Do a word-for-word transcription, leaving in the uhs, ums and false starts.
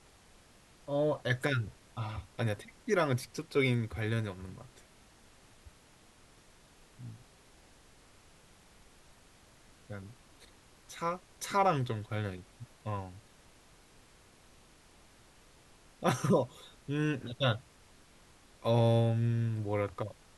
어, 약간, 아, 아니야. 택시랑은 직접적인 관련이 없는 것 같아. 음, 약간 차? 차랑 좀 관련이 있어. 어. 음, 약간, 어, 음, 뭐랄까.